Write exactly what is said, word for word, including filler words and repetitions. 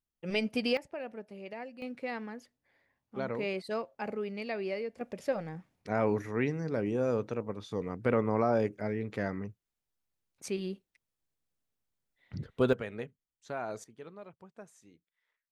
¿Mentirías para proteger a alguien que amas, Claro, aunque eso arruine la vida de otra persona? arruine la vida de otra persona, pero no la de alguien que ame. Sí, Pues depende. O sea, si quiero una respuesta, sí.